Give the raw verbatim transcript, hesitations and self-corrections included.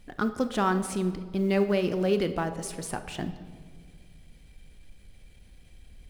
Uncle John seemed in no way elated by this reception.